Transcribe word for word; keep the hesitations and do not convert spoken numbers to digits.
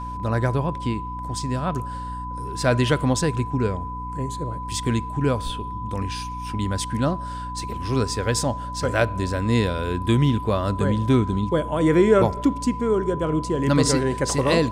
Dans la garde-robe qui est considérable, ça a déjà commencé avec les couleurs. Oui, c'est vrai. Puisque les couleurs dans les souliers masculins, c'est quelque chose d'assez récent. Ça ouais. date des années euh, deux mille, quoi, hein, deux mille deux, ouais. deux mille. Ouais, il y avait eu un bon. tout petit peu Olga Berluti à l'époque, dans les années quatre-vingts.